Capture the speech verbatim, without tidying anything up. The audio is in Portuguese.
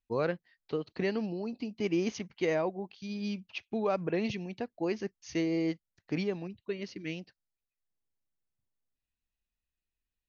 Agora, tô criando muito interesse, porque é algo que, tipo, abrange muita coisa, que você cria muito conhecimento.